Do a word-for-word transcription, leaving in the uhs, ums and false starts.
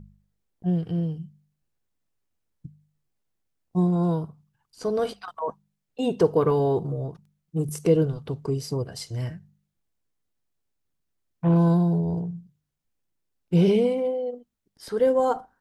うんうん。うんうん。その人のいいところも見つけるの得意そうだしね。うん。ええ、それは